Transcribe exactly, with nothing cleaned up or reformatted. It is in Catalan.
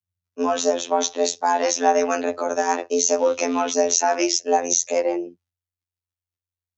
Molts dels vostres pares la deuen recordar i segur que molts dels avis la visqueren.